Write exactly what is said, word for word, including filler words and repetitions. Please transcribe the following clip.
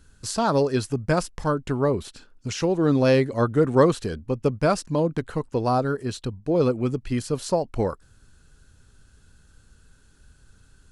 The saddle is the best part to roast. The shoulder and leg are good roasted, but the best mode to cook the latter is to boil it with a piece of salt pork.